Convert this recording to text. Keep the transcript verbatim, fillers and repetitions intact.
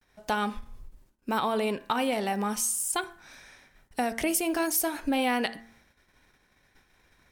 Mä olin ajelemassa Krisin kanssa meidän